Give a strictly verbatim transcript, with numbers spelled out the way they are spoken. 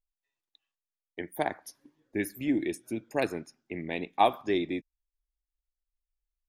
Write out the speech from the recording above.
In fact, this view is still present in many outdated